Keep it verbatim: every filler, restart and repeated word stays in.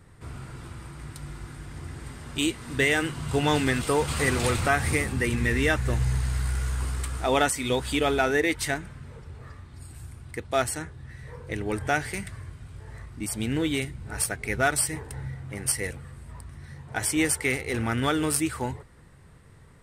Y vean cómo aumentó el voltaje de inmediato. Ahora si lo giro a la derecha, ¿qué pasa? El voltaje disminuye hasta quedarse en cero. Así es que el manual nos dijo